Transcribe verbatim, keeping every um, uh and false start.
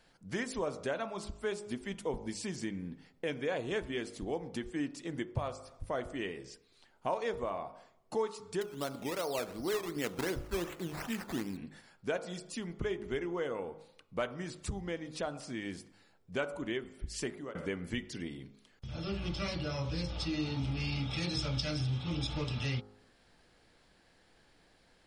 This was Dynamo's first defeat of the season and their heaviest home defeat in the past five years. However, coach David Mangora was wearing a brave face, insisting that his team played very well but missed too many chances that could have secured them victory. I thought we tried our best. We created some chances we couldn't score today.